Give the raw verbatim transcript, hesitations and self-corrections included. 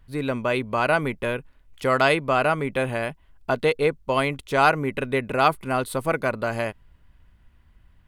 ਦੀ ਲੰਬਾਈ ਬਾਰਾਂ ਮੀਟਰ, ਚੌੜਾਈ ਬਾਰਾਂ ਮੀਟਰ ਹੈ ਅਤੇ ਇਹ ਪੋਇੰਟ ਚਾਰ ਮੀਟਰ ਦੇ ਡਰਾਫਟ ਨਾਲ ਸਫ਼ਰ ਕਰਦਾ ਹੈ।